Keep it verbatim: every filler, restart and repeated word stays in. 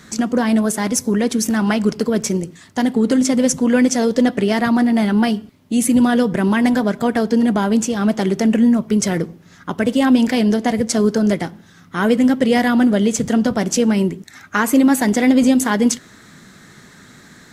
వచ్చినప్పుడు ఆయన ఓసారి స్కూల్లో చూసిన అమ్మాయి గుర్తుకు వచ్చింది. తన కూతురు చదివే స్కూల్లోనే చదువుతున్న ప్రియారామన్ అనే అమ్మాయి ఈ సినిమాలో బ్రహ్మాండంగా వర్కౌట్ అవుతుందని భావించి ఆమె తల్లిదండ్రులను ఒప్పించాడు. అప్పటికీ ఆమె ఇంకా ఎనిమిదో తరగతి చదువుతోందట. ఆ విధంగా ప్రియారామన్ వల్లి చిత్రంతో పరిచయం అయింది. ఆ సినిమా సంచలన విజయం సాధించ